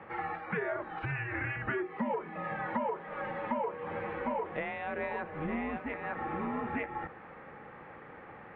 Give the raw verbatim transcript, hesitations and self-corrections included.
эр эс Music.